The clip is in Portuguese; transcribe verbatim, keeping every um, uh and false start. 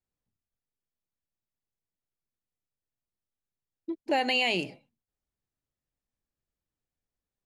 Não tá nem aí.